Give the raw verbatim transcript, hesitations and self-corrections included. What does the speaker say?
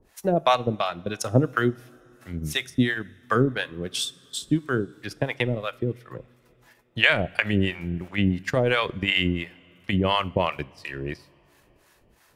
It's not bottled and bond, but it's one hundred proof, mm-hmm. six-year bourbon, which super just kind of came out of left field for me. Yeah, I mean, we tried out the Beyond Bonded series.